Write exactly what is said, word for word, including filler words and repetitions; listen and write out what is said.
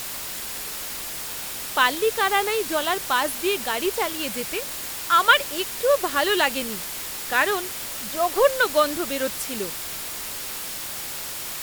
পাল্লিকারানাই জলার পাশ দিয়ে গাড়ি চালিয়ে যেতে আমার একটুও ভালো লাগেনি কারণ জঘন্য গন্ধ বেরচ্ছিল।